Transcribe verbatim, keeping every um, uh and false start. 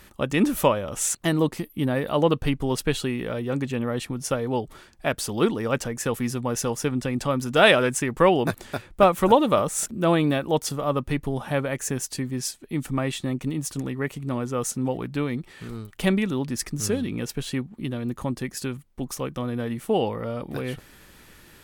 identify us. And look, you know, a lot of people, especially a younger generation, would say, well, absolutely, I take selfies of myself seventeen times a day. I don't see a problem. But for a lot of us, knowing that lots of other people have access to this information and can instantly recognise us and what we're doing mm. can be a little disconcerting, mm. especially, you know, in the context of books like nineteen eighty-four, uh, where...